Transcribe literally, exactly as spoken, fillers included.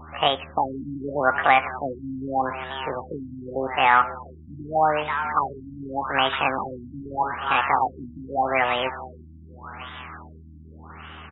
Take some your clip of more detail, more information, more technical release.